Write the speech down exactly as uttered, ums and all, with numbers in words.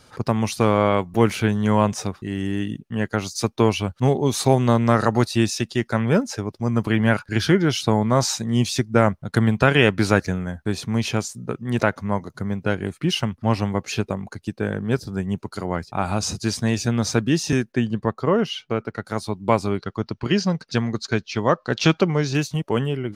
потому что больше нюансов, и мне кажется, тоже. Ну, условно, на работе есть всякие конвенции. Вот мы, например, решили, что у нас не всегда комментарии обязательны. То есть мы сейчас не так много комментариев пишем, можем вообще там какие-то методы не покрывать. А, соответственно, если на собесе ты не покроешь, то это как раз вот базовый какой-то признак, где могут сказать: чувак, а что-то мы здесь не поняли.